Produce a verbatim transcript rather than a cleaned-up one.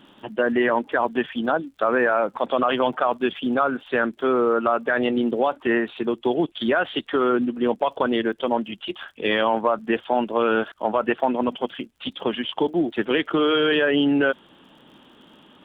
d'aller en quart de finale. Vous savez, quand on arrive en quart de finale, c'est un peu la dernière ligne droite et c'est l'autoroute qu'il y a. C'est que n'oublions pas qu'on est le tenant du titre et on va défendre, on va défendre notre titre jusqu'au bout. C'est vrai qu'il y a une